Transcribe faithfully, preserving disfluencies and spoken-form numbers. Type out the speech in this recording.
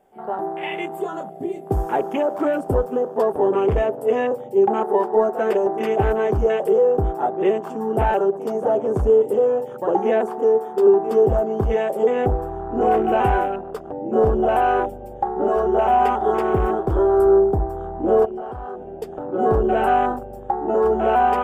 I can't press the flipper for my left ear. It's not for fourth and a day and I hear it. I've been through a lot of things I can say here, but yes, still, today let me hear it. No lie, no lie, no lie, uh, uh. No lie, no lie, no lie.